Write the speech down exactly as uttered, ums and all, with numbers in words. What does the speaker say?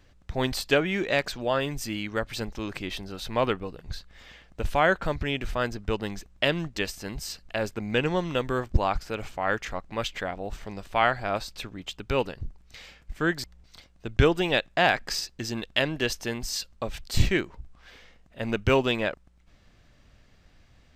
Points W, X, Y, and Z represent the locations of some other buildings. The fire company defines a building's M distance as the minimum number of blocks that a fire truck must travel from the firehouse to reach the building. For example, the building at X is an M distance of two, and the building at